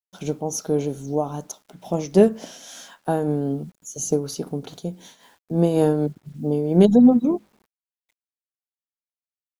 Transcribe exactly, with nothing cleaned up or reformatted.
je pense que je vais vouloir être plus proche d'eux. Euh, ça, c'est aussi compliqué. Mais, euh, mais oui, mais de nos jours,